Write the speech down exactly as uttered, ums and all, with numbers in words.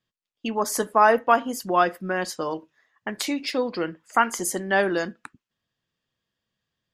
He was survived by his wife Myrtle and two children, Francis and Nolan.